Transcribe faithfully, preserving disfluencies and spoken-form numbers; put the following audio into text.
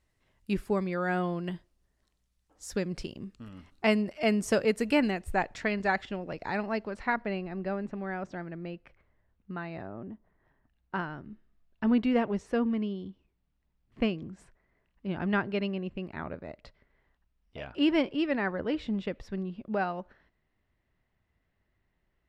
you form your own swim team. Mm. And and so it's, again, that's that transactional, like, I don't like what's happening, I'm going somewhere else, or I'm going to make my own. Um, and we do that with so many things. You know, I'm not getting anything out of it. Yeah. Even even our relationships, when you, well,